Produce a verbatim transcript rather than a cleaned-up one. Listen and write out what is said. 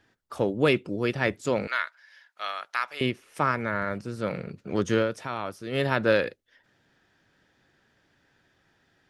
口味不会太重，那呃搭配饭啊这种，我觉得超好吃，因为它的